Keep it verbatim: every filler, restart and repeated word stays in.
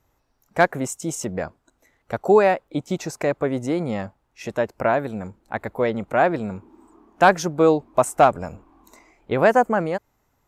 Как вести себя? Какое этическое поведение считать правильным, а какое неправильным, также был поставлен. И в этот момент